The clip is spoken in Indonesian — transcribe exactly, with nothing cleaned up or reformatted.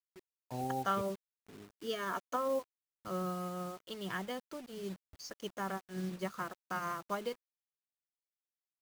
Oh, atau iya atau uh, ini ada tuh di sekitaran Jakarta. Pokoknya dia